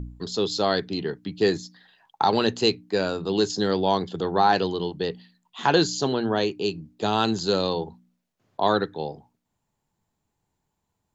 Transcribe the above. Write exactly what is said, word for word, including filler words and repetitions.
I'm so sorry, Peter, because I want to take uh, the listener along for the ride a little bit. How does someone write a gonzo article?